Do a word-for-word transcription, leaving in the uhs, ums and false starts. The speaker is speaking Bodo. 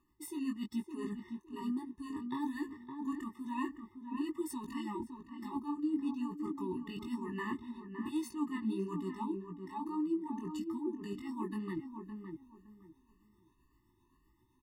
सेलिब्रिटीफोर लाइमोनफोर आरो गथ'फोरा बे फोसावथायाव गाव गावनि भिडिअफोरखौ दैथायहरना बे स्ल'गाननि मददाव गाव गावनि मददथिखौ दैथायहरदोंमोन।